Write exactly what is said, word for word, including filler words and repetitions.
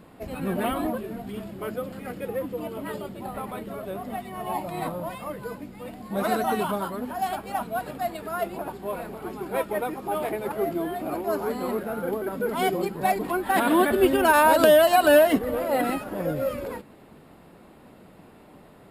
Não vamos? Mas eu não fiz aquele retorno, mas eu tenho que estar mais de dentro. Mas será que ele vai agora? Olha, tira a foto pra ele vai, viu? É, pode dar pra terreno aqui hoje não. É, tipo, ele quando tá junto, misturado. É lei, é lei. É.